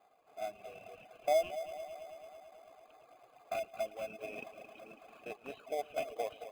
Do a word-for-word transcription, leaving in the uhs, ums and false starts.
and the form, and, and when the, the this whole thing was